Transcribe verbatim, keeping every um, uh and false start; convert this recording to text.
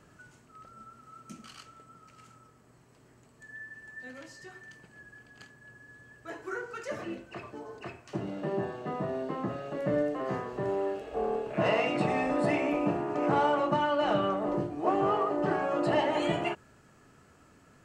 보시죠. 왜 불을 끄죠? A to Z, all of our love, one through ten.